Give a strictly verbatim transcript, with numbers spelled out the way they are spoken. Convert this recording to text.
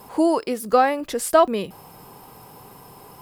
Who is going to stop me?